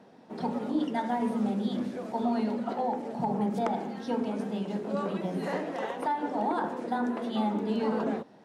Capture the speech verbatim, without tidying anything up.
特に長い爪に思いを込めて表現している踊りです。最後はランティエンという